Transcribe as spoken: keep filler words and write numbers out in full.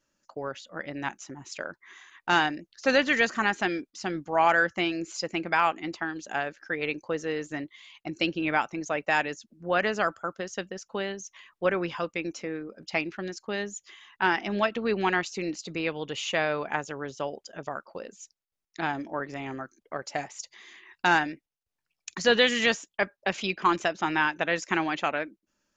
course or in that semester. Um, so those are just kind of some some broader things to think about in terms of creating quizzes and and thinking about things like that. Is what is our purpose of this quiz? What are we hoping to obtain from this quiz? Uh, and what do we want our students to be able to show as a result of our quiz um, or exam or, or test? Um, so those are just a, a few concepts on that that I just kind of want y'all to